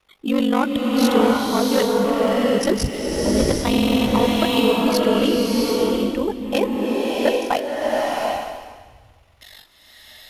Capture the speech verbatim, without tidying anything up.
You will not store all your results, only the final output you will be storing into a